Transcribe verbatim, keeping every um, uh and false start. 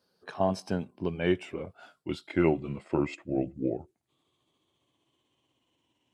Constant Lemaitre was killed in the First World War.